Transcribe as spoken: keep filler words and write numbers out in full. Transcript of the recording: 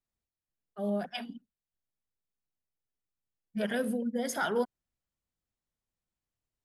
Ồ, em Việt ơi vui dễ sợ luôn.